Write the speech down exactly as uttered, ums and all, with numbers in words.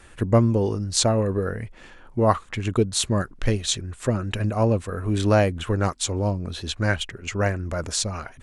Doctor Bumble and Sowerberry walked at a good smart pace in front, and Oliver, whose legs were not so long as his master's, ran by the side.